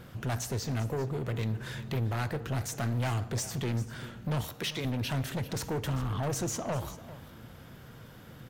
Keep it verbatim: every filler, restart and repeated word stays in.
Platz der Synagoge über den, den Waageplatz dann ja bis zu dem noch bestehenden Schandfleck des Gothaer Hauses auch